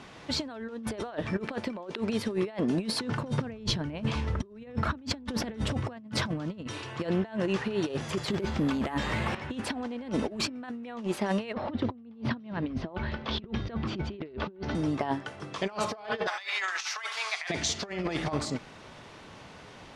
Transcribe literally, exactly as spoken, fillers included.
최신 언론 재벌 루퍼트 머독이 소유한 뉴스 코퍼레이션의 로열 커미션 조사를 촉구하는 청원이 연방의회에 제출됐습니다. 이 청원에는 오십만 명 이상의 호주 국민이 서명하면서 기록적 지지를 보였습니다. In Australia, the media is shrinking and extremely concentrated.